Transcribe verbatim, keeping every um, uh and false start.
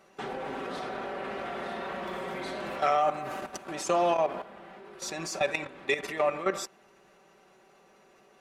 Um, we saw since I think day three onwards,